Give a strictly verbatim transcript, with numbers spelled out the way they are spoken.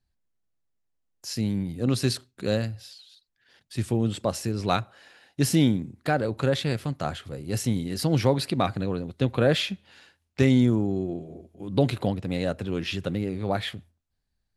Sim, eu não sei se, é, se foi um dos parceiros lá. E assim, cara, o Crash é fantástico, velho. E assim, são os jogos que marcam, né? Por exemplo, tem o Crash, tem o, o Donkey Kong também, a trilogia também, eu acho